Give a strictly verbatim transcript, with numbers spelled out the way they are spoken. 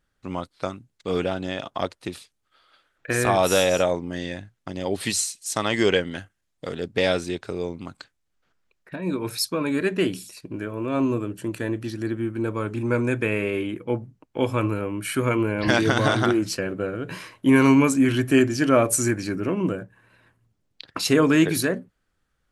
durmaktan. Böyle hani aktif sahada yer Evet. almayı. Hani ofis sana göre mi? Öyle beyaz yakalı olmak. Kanka ofis bana göre değil. Şimdi onu anladım. Çünkü hani birileri birbirine bağır bilmem ne bey, o, o hanım, şu hanım diye bağırıyor içeride abi. İnanılmaz irrite edici, rahatsız edici durum da. Şey olayı güzel.